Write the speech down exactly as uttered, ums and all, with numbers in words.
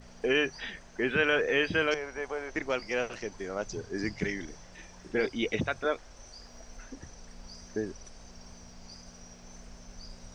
Es, eso, es lo, eso es lo que te puede decir cualquier argentino, macho. Es increíble. Pero, y está todo...